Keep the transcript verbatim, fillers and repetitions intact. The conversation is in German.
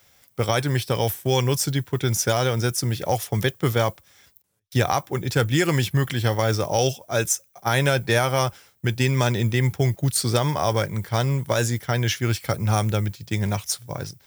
bereite mich darauf vor, nutze die Potenziale und setze mich auch vom Wettbewerb hier ab und etabliere mich möglicherweise auch als einer derer, mit denen man in dem Punkt gut zusammenarbeiten kann, weil sie keine Schwierigkeiten haben, damit die Dinge nachzuweisen.